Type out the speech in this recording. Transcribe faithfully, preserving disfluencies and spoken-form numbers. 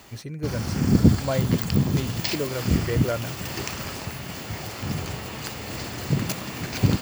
बांसिन गोजानसिन माइनि नैजि किल'ग्रामनि बेग लाना